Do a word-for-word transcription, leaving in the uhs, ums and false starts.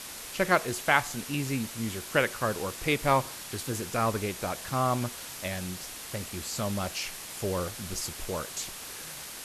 Checkout is fast and easy. You can use your credit card or PayPal. Just visit dial the gate dot com, and thank you so much for the support.